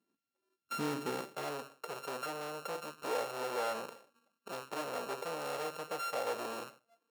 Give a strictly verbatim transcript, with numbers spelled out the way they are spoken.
Vive al corteggiamento di Pierre Léon, il primo deteniere che passava di lì.